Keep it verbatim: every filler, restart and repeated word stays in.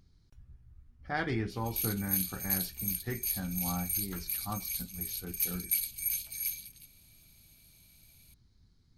Paddy is also known for asking Pigpen why he is constantly so dirty.